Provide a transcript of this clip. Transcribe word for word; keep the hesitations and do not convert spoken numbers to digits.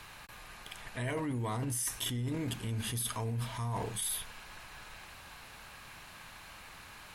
Everyone's king in his own house.